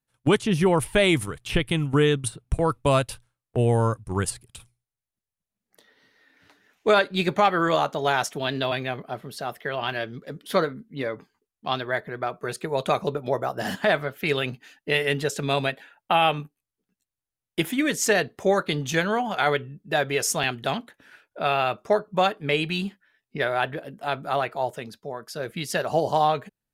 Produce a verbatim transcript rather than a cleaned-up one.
Which is your favorite, chicken, ribs, pork butt, or brisket? Well, you could probably rule out the last one, knowing I'm, I'm from South Carolina. I'm sort of, you know, on the record about brisket. We'll talk a little bit more about that. I have a feeling in, in just a moment. Um, if you had said pork in general, I would, that'd be a slam dunk. Uh, pork butt, maybe. You know, I, I, I like all things pork. So if you said whole hog,